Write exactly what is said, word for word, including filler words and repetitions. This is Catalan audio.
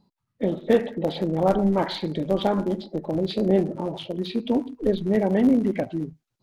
El fet d'assenyalar un màxim de dos àmbits de coneixement a la sol·licitud és merament indicatiu.